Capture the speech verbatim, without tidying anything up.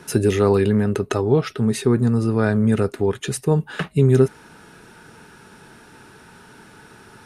содержала элементы того, что мы сегодня называем миротворчеством и миросозданием.